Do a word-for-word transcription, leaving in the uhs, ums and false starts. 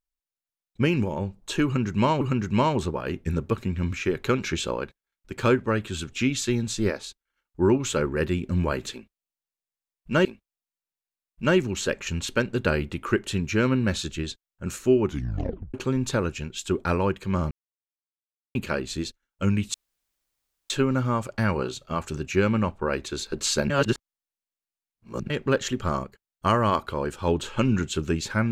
Meanwhile, two hundred miles away in the Buckinghamshire countryside, the codebreakers of G C and C S were also ready and waiting. Na- Naval Section spent the day decrypting German messages and forwarding vital intelligence to Allied command. In many cases, only two and a half hours after the German operators had sent us. At Bletchley Park, our archive holds hundreds of these hand